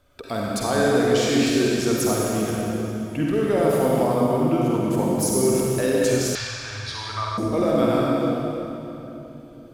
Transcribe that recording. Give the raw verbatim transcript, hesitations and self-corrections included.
Ein Teil der Geschichte dieser Zeit wieder. Die Bürger von Warnemünde wurden von zwölf ältesten sogenannten Holländern